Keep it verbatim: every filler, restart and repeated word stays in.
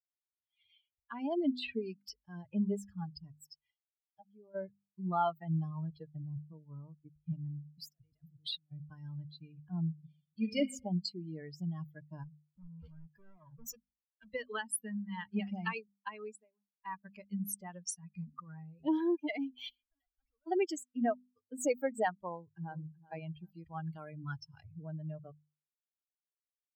I am intrigued uh, in this context of your love and knowledge of the natural world. You came and you studied evolutionary biology. Um, you did spend two years in Africa. Oh, my girl. It was a, a bit less than that. Yeah, okay. I, I always say Africa instead of second grade. Okay. Let me just, you know, let's say, for example, um, I interviewed Wangari Maathai, who won the Nobel